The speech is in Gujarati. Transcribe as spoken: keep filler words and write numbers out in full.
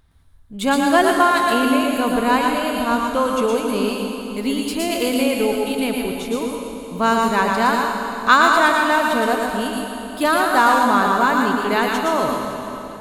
જંગલમાં એને ગભરાઈને ભાગતો જોઈને રીંછે એને રોકીને પૂછ્યું, વાઘ રાજા, આજ આટલા ઝડપથી ક્યાં દાવ મારવા નીકળ્યા છો?